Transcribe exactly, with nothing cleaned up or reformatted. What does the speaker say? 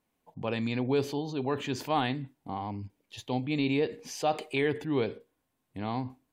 But I mean, it whistles. It works just fine. Um, just don't be an idiot. Suck air through it, you know?